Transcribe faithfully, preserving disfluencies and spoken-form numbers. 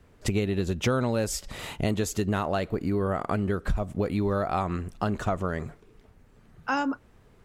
investigated as a journalist and just did not like what you were undercover, what you were um, uncovering? Um,